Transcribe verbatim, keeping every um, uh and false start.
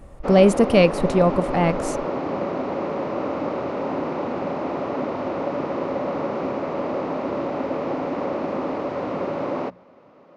Glaze the cakes with yolk of eggs.